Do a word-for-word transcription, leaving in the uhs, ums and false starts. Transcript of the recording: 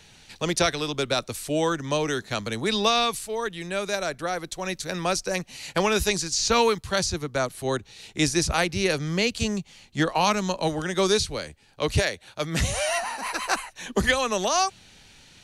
Let me talk a little bit about the Ford Motor Company. We love Ford. You know that. I drive a twenty ten Mustang. And one of the things that's so impressive about Ford is this idea of making your automotive... Oh, we're going to go this way. Okay. we're going along.